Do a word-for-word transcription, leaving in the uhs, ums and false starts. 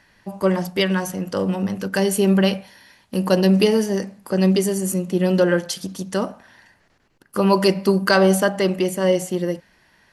con las piernas en todo momento. Casi siempre, en cuando empiezas a, cuando empiezas a sentir un dolor chiquitito, como que tu cabeza te empieza a decir de